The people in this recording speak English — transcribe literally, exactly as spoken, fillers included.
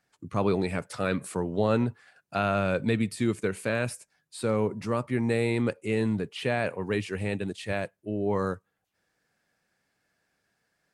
We probably only have time for one, uh, maybe two if they're fast. So drop your name in the chat or raise your hand in the chat or